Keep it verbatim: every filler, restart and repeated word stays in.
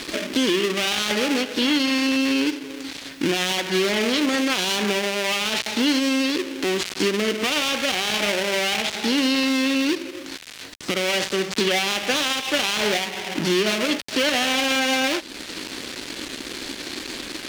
Walimiki, Надеями мы на ножки, пусть мы по дорожке. Просит я такая девочка.